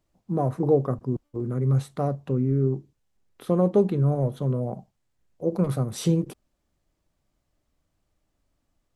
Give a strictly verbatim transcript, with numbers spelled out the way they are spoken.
まあ、不合格になりましたという、その時のその奥野さんの心